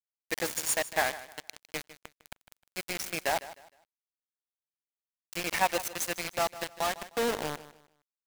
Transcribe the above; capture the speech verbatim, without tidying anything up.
because the same character. Did you see that? Do you have a specific example in mind, or?